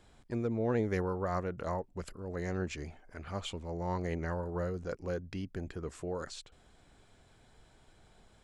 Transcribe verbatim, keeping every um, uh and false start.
In the morning they were routed out with early energy and hustled along a narrow road that led deep into the forest.